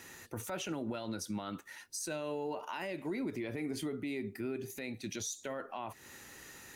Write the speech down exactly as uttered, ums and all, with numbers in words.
Professional Wellness Month. So I agree with you. I think this would be a good thing to just start off